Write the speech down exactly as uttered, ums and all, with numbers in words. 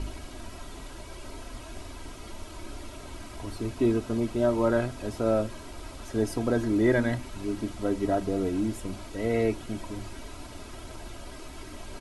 Com certeza, também tem agora essa seleção brasileira, né? Ver o que vai virar dela aí, sem técnico.